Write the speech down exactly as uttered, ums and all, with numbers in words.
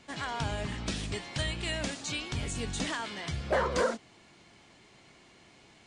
You think you're a genius, you drive me.